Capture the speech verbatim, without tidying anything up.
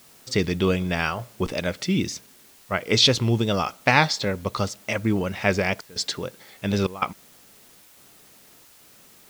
say they're doing now with N F Ts, right? It's just moving a lot faster because everyone has access to it, and there's a lot